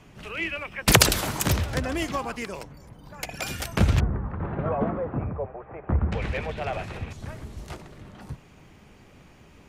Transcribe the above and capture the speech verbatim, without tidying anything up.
Destruido el objetivo. Enemigo abatido. Nueva V sin combustible. Volvemos a la base.